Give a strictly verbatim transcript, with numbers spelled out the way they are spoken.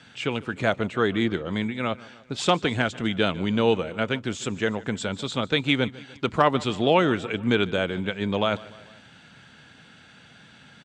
shilling for cap and trade either. I mean, you know, something has to be done. We know that. And I think there's some general consensus, and I think even the province's lawyers admitted that in, in the last